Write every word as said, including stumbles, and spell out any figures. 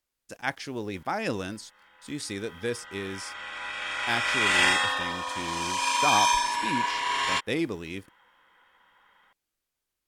actually violence. So you see that this is actually a thing to stop speech that they believe